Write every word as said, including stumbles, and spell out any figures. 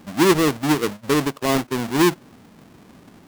You have been a baby clamping group.